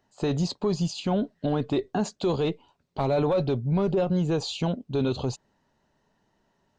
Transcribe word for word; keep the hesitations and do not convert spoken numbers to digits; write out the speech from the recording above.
Ces dispositions ont été instaurées par la loi de modernisation de notre système.